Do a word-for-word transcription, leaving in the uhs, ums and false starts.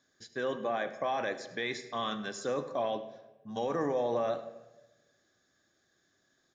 is filled by products based on the so-called Motorola